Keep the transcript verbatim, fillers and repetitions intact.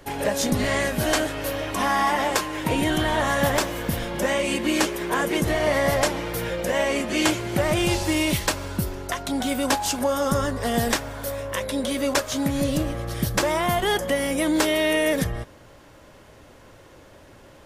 that you never had in your life. Baby, I'll be there. Baby, baby, I can give you what you want and I can give you what you need better than you need.